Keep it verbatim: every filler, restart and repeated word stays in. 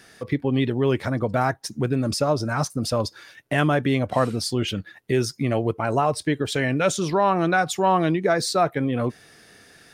But people need to really kind of go back to within themselves and ask themselves, am I being a part of the solution? Is, you know, with my loudspeaker saying this is wrong and that's wrong and you guys suck, and, you know,